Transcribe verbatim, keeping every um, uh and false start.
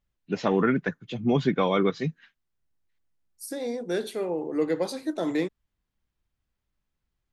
desaburrirte, escuchas música o algo así. Sí, de hecho, lo que pasa es que también